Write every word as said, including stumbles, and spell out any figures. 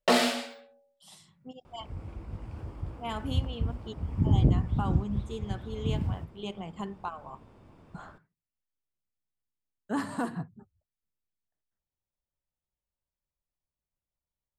มีแมวแมวพี่มีเมื่อกี้อะไรนะเป่าวุ้นจิ้นแล้วพี่เรียกมันพี่เรียกอะไรท่านเป่าเหรอ